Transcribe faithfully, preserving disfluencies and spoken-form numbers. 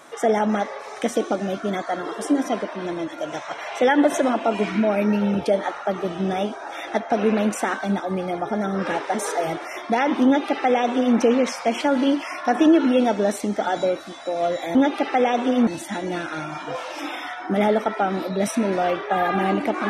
Salamat kasi pag may tinatanong ako, sinasagot mo naman agad ako. Salamat sa mga pag-good morning dyan at pag-good night at pag-remind sa akin na uminom ako ng gatas. Ayan. Dad, ingat ka palagi. Enjoy your special day. Continue being a blessing to other people. And ingat ka palagi. Sana uh, malalo ka pang i-bless mo, Lord, para marami ka pang